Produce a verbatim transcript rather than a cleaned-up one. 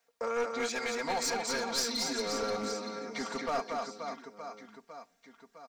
Euh, deuxième élément, c'est vrai aussi, euh, quelque part, quelque part, quelque part, quelque part, quelque part.